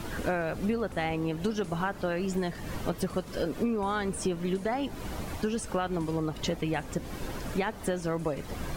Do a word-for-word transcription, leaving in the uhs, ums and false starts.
е, бюлетенів, дуже багато різних оцих от нюансів. Людей дуже складно було навчити, як це, як це зробити.